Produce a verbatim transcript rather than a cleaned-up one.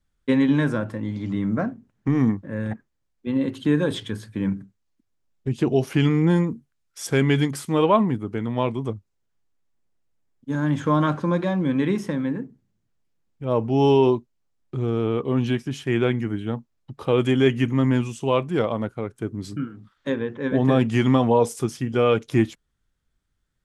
Geneline zaten ilgiliyim ben. Hmm. Ee, Beni etkiledi açıkçası film. Peki o filmin sevmediğin kısımları var mıydı? Benim vardı da. Yani şu an aklıma gelmiyor. Nereyi sevmedin? Ya bu e, öncelikle şeyden gireceğim. Bu kara deliğe girme mevzusu vardı ya ana karakterimizin. Hmm. Evet, evet, Ona evet. girme vasıtasıyla geç